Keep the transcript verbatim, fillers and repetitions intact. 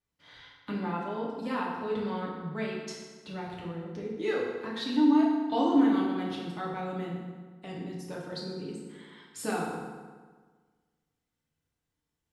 Unravel, yeah, Chloe Demont, great directorial debut. Actually, you know what? All of my honorable mentions are by women, and it's their first movies. So